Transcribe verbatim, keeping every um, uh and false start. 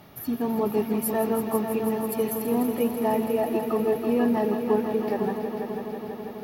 Ha sido modernizado con financiación de Italia y convertido en aeropuerto internacional.